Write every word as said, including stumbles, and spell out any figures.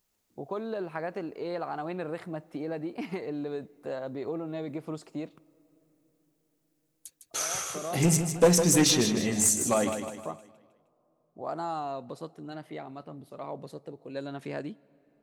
وكل الحاجات الايه العناوين الرخمه التقيله دي اللي بت... بيقولوا ان هي بتجيب فلوس كتير. His best position is like وانا اتبسطت ان انا فيه عامه بصراحه، واتبسطت بالكليه اللي انا فيها دي.